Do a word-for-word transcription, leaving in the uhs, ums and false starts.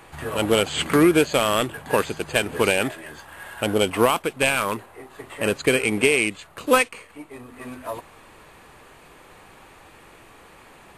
I'm going to screw this on, of course it's a ten foot end. I'm going to drop it down and it's going to engage. Click!